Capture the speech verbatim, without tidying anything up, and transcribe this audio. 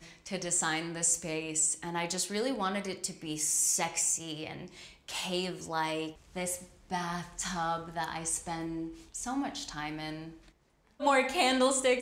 to design the space, and I just really wanted it to be sexy and cave-like. This bathtub that I spend so much time in. More candlesticks.